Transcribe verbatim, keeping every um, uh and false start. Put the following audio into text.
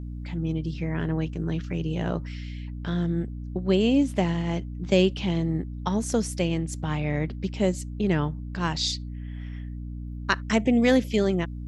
community here on Awaken Life Radio, um, ways that they can also stay inspired because, you know, gosh, I, I've been really feeling that